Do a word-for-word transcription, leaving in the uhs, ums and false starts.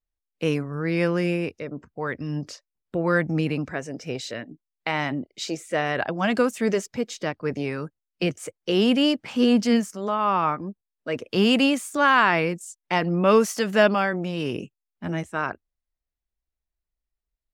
a really important board meeting presentation. And she said, I want to go through this pitch deck with you. It's eighty pages long, like eighty slides, and most of them are me. And I thought,